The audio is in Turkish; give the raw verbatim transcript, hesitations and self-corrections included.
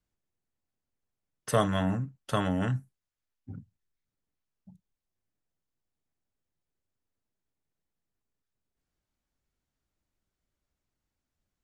Tamam, tamam.